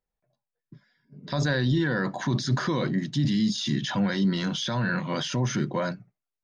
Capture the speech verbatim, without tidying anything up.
他在耶尔库茨克与弟弟一起成为一名商人和收税官。